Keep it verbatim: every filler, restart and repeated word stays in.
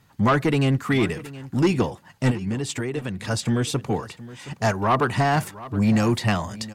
marketing and creative, legal and administrative and customer support. At Robert Half, we know talent.